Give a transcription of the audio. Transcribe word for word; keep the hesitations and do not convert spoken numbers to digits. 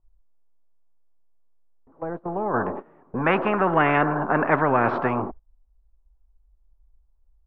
declares the Lord, making the land an everlasting